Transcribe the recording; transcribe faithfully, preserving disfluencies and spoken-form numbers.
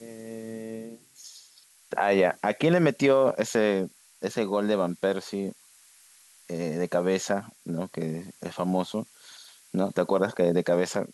Eh, ah, ya. ¿A quién le metió ese, ese gol de Van Persie eh, de cabeza, ¿no? Que es famoso, ¿no? ¿Te acuerdas que de cabeza